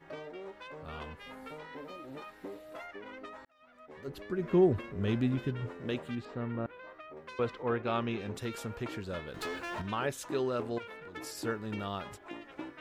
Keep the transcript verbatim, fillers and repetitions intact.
Um, that's pretty cool. Maybe you could make you some uh, Quest origami and take some pictures of it. My skill level would certainly not